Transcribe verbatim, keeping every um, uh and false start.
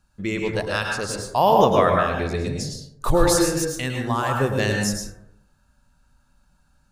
be able to access all of our magazines, courses, and live events